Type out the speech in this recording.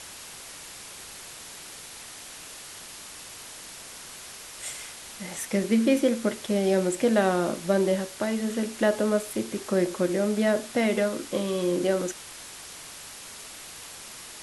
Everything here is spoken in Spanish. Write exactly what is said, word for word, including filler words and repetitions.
Es que es difícil porque digamos que la bandeja paisa es el plato más típico de Colombia, pero eh, digamos